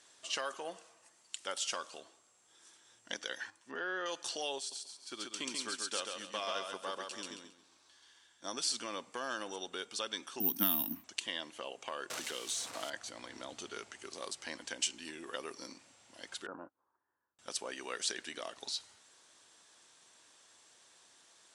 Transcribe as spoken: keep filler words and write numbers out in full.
Charcoal, that's charcoal. Right there. Real close to the, to the Kingsford, Kingsford stuff, stuff you buy for barbecuing. Now this is going to burn a little bit because I didn't cool it down. The can fell apart because I accidentally melted it because I was paying attention to you rather than my experiment. That's why you wear safety goggles.